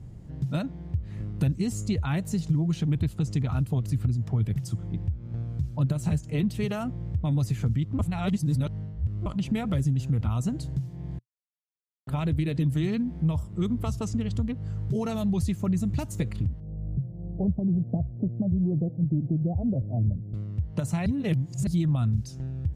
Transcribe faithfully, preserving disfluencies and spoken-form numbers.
ne? Dann ist die einzig logische mittelfristige Antwort, sie von diesem Pol wegzukriegen. Und das heißt entweder, man muss sich verbieten, auf eine Art, die sind noch nicht mehr, weil sie nicht mehr da sind. Gerade weder den Willen noch irgendwas, was in die Richtung geht. Oder man muss sie von diesem Platz wegkriegen. Und von diesem Platz kriegt man sie nur weg, indem der anders einnimmt. Das heißt, wenn jemand